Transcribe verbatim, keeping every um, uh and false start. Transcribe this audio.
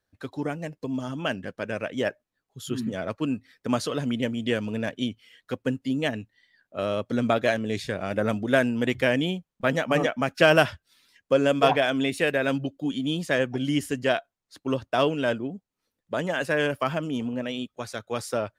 kekurangan pemahaman daripada rakyat khususnya, hmm. ataupun termasuklah media-media mengenai kepentingan uh, perlembagaan Malaysia. Uh, dalam bulan Merdeka ni banyak-banyak hmm. bacalah perlembagaan ya. Malaysia. Dalam buku ini saya beli sejak sepuluh tahun lalu. Banyak saya fahami mengenai kuasa-kuasa